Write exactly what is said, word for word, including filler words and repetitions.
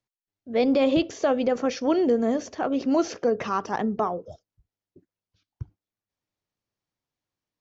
Wenn der Hickser wieder verschwunden ist, habe ich Muskelkater im Bauch.